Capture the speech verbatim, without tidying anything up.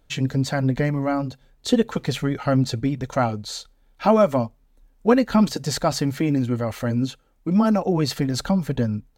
can turn the game around to the quickest route home to beat the crowds. However, when it comes to discussing feelings with our friends, we might not always feel as confident.